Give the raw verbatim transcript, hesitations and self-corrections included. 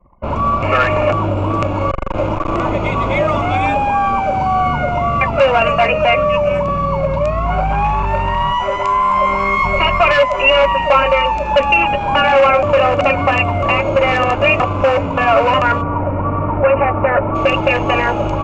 eleven thirty-six. Headquarters, U S responding. Received fire alarm signal, ten flags, accidental, three full alarm. Winchester, Daycare Center.